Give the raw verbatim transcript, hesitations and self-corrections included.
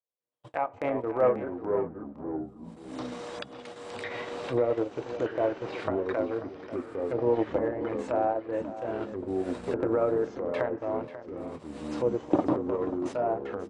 Out came the rotor. The rotor was slipped out of this front cover. There's a little bearing inside that, uh, that the rotor turns on. So we'll just put the rotor inside.